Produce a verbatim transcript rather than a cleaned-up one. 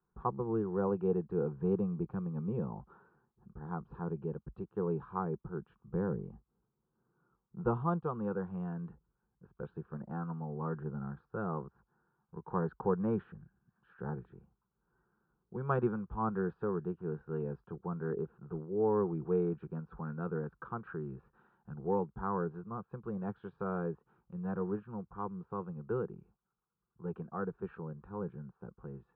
probably relegated to evading becoming a meal, and perhaps how to get a particularly high-perched berry. The hunt, on the other hand, especially for an animal larger than ourselves, requires coordination and strategy. We might even ponder so ridiculously as to wonder if the war we wage against one another as countries and world powers is not simply an exercise in that original problem-solving ability, like an artificial intelligence that plays